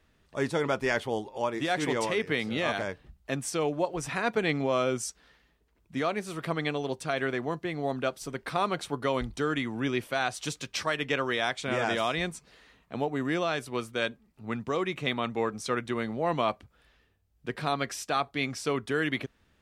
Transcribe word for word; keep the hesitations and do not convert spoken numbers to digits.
Are you talking about the actual audio? The actual taping, audience? yeah. Okay. And so what was happening was the audiences were coming in a little tighter. They weren't being warmed up, so the comics were going dirty really fast just to try to get a reaction out yes. of the audience. And what we realized was that when Brody came on board and started doing warm-up, the comics stopped being so dirty because